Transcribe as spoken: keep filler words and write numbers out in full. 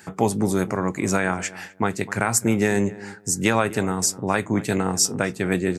Pozbudzuje prorok Izajáš. Majte krásny deň, zdieľajte nás, lajkujte nás, dajte vedieť